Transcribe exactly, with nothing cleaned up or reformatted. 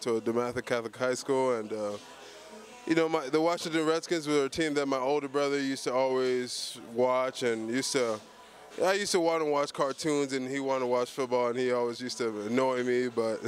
to DeMatha Catholic High School, and uh, you know, my, the Washington Redskins were a team that my older brother used to always watch, and used to. I used to want to watch cartoons, and he wanted to watch football, and he always used to annoy me, but.